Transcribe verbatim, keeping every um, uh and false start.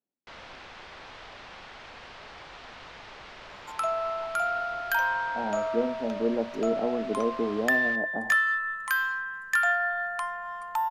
اه هتلاقي مثلا بيقول لك ايه اول بدايته يا اهل.